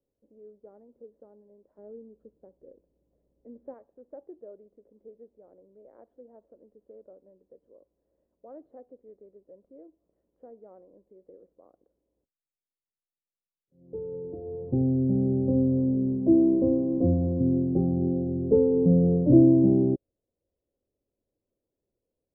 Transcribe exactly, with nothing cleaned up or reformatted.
view, yawning takes on an entirely new perspective. In fact, susceptibility to contagious yawning may actually have something to say about an individual. Want to check if your date is into you? Try yawning and see if they respond.